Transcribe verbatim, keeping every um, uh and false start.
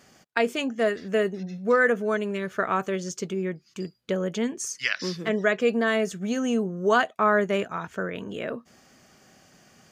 I think the the word of warning there for authors is to do your due diligence. Yes. Mm-hmm. And recognize really what are they offering you.